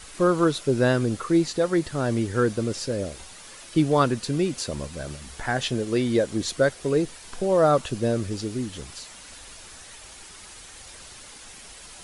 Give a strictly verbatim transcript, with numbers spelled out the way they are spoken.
Fervors for them increased every time he heard them assailed. He wanted to meet some of them, and passionately yet respectfully pour out to them his allegiance.